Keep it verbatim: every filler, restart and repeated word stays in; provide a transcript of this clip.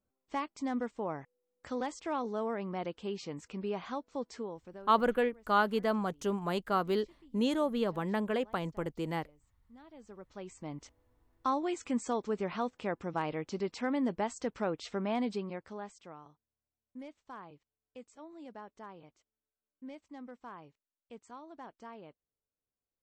Fact number four. Cholesterol-lowering medications can be a helpful tool for those. அவர்கள் காகிதம் மற்றும் மைக்காவில் நீரோவிய வண்ணங்களை பயன்படுத்தினர். Not as a replacement. Always consult with your healthcare provider to determine the best approach for managing your cholesterol. Myth five. It's only about diet. Myth number five. It's all about diet.